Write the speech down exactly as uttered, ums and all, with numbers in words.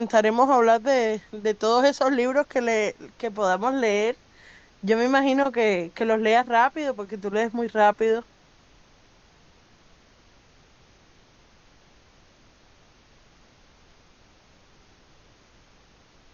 Intentaremos hablar de, de todos esos libros que, le, que podamos leer. Yo me imagino que, que los leas rápido, porque tú lees muy rápido.